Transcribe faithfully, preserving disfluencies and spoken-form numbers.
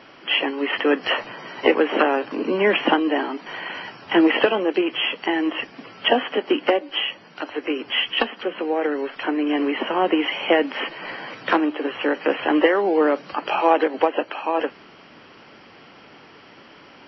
and we stood, it was uh, near sundown, and we stood on the beach, and just at the edge of the beach, just as the water was coming in, we saw these heads coming to the surface, and there were a, a pod, it was a pod of